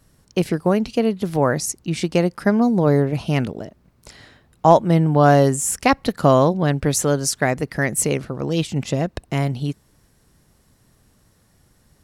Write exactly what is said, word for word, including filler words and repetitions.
If you're going to get a divorce, you should get a criminal lawyer to handle it. Altman was skeptical when Priscilla described the current state of her relationship, and he